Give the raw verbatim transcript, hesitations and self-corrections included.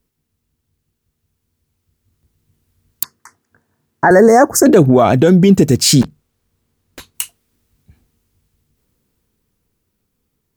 Alale ya kusa dahuwa don Binta ta ci.